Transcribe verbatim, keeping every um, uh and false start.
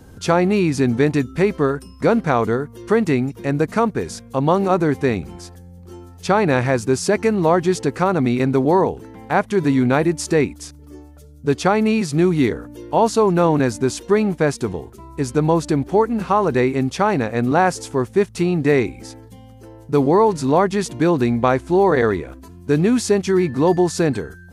Chinese invented paper, gunpowder, printing, and the compass, among other things. China has the second largest economy in the world, after the United States. The Chinese New Year, also known as the Spring Festival, is the most important holiday in China and lasts for fifteen days. The world's largest building by floor area, the New Century Global Center,